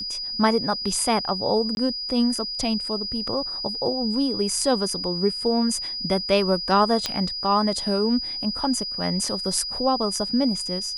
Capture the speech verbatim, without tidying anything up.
Might it not be said of all the good things obtained for the people, of all really serviceable reforms, that they were gathered and garnered home in consequence of the squabbles of ministers?